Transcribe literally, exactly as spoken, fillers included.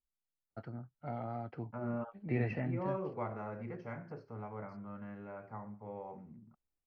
Uh, tu di Ehm, recente? io, guarda, di recente sto lavorando nel campo,